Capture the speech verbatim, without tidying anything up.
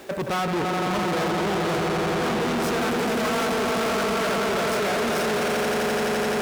Deputado Manuel Lula também será comemorado pela literatura cearense.